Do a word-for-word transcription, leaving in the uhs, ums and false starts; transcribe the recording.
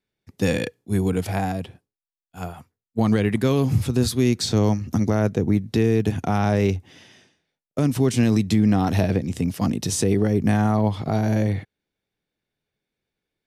that we would have had uh, one ready to go for this week. So I'm glad that we did. I unfortunately do not have anything funny to say right now. I